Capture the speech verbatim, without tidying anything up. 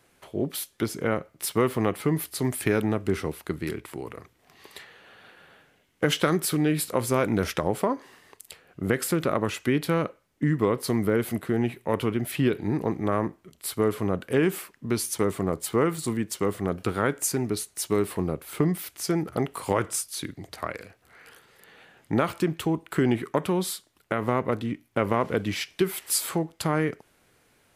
Propst, bis er zwölfhundertfünf zum Verdener Bischof gewählt wurde. Er stand zunächst auf Seiten der Staufer, wechselte aber später über zum Welfenkönig Otto der Vierte. und nahm zwölfhundertelf bis zwölfhundertzwölf sowie zwölfhundertdreizehn bis zwölfhundertfünfzehn an Kreuzzügen teil. Nach dem Tod König Ottos erwarb er die, erwarb er die Stiftsvogtei